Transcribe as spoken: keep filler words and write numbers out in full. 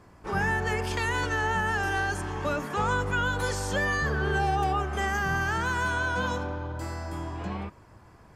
When they gathered us, we're far from the shallow now.